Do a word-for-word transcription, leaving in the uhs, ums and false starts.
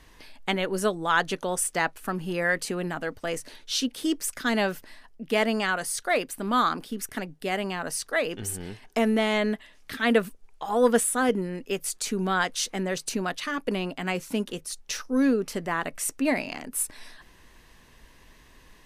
And it was a logical step from here to another place. She keeps kind of getting out of scrapes. The mom keeps kind of getting out of scrapes. Mm-hmm. And then kind of all of a sudden it's too much and there's too much happening. And I think it's true to that experience.